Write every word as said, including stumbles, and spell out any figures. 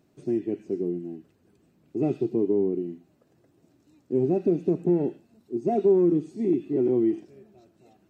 Bosna i Hercegovina. Zašto to govorim? Evo, zato što po zagovoru svih, jel, ovih